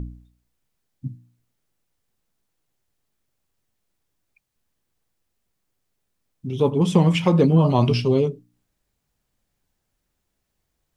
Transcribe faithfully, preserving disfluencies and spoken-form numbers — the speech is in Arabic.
بالظبط. بص، هو مفيش حد عموما ما عندوش هوايه.